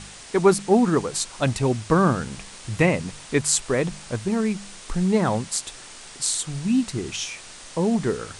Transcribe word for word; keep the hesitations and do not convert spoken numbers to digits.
It was odorless until burned. Then it spread a very pronounced, sweetish odor.